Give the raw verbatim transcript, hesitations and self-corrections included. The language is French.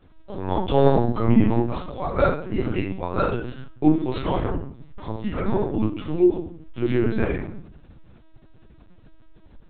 On entend comme ils vont par trois vagues, il y a les trois vagues au Proche-Orient, principalement autour de Jérusalem.